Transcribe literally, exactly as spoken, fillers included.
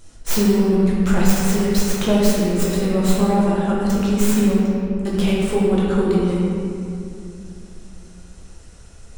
Soon the woman pressed his lips as closely as if they were forever hermetically sealed, and came forward accordingly.